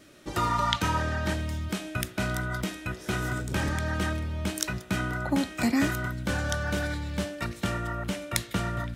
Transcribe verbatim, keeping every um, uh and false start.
凍ったら